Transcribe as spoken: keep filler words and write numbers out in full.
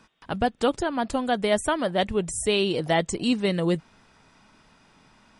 But Doctor Matonga, there are some that would say that even with